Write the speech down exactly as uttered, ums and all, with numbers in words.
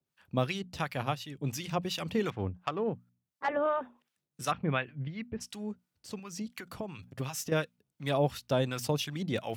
Marie Takahashi und sie habe ich am Telefon. Hallo. Hallo. Sag mir mal, wie bist du zur Musik gekommen? Du hast ja mir auch deine Social Media auf